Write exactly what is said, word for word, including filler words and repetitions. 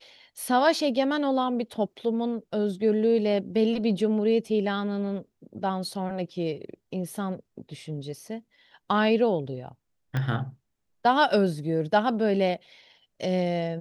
Savaş egemen olan bir toplumun özgürlüğüyle belli bir cumhuriyet ilanından sonraki insan düşüncesi ayrı oluyor. Aha. Daha özgür, daha böyle